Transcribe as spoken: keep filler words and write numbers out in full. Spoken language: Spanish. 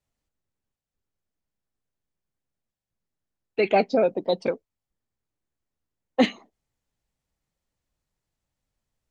Te cacho, te cacho.